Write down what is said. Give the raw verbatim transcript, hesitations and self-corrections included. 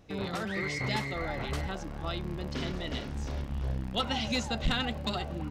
Our first death already, and it hasn't probably even been ten minutes. What the heck is the panic button?